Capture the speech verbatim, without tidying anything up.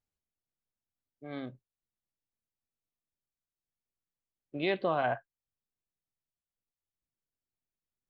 हम्म। ये तो है।